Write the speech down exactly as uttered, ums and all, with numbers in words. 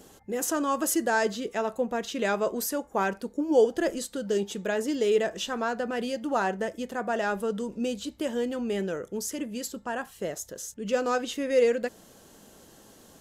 Nessa nova cidade, ela compartilhava o seu quarto com outra estudante brasileira chamada Maria Eduarda e trabalhava do Mediterranean Manor, um serviço para festas. No dia nove de fevereiro da